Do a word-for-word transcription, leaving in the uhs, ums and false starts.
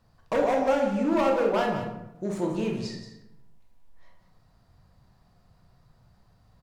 Oh Allah, you are the one who forgives.